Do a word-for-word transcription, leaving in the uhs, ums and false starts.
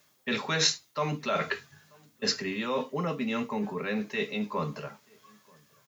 El juez Tom Clark escribió una opinión concurrente en contra.